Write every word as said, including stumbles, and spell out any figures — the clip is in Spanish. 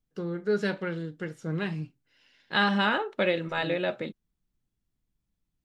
Tú, o sea, por el personaje. Ajá, por el malo de la película.